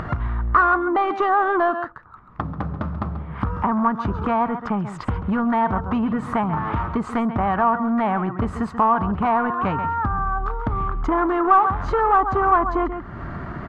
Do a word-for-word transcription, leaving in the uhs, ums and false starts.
I made you look. And once you get a taste, you'll never be the same. This ain't that ordinary, this is fourteen karat cake. Tell me what you, what you, what you